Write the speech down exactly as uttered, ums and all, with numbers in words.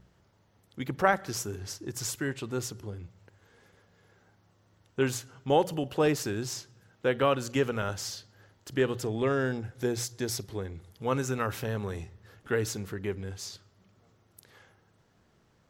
We can practice this. It's a spiritual discipline. There's multiple places that God has given us to be able to learn this discipline. One is in our family, grace and forgiveness.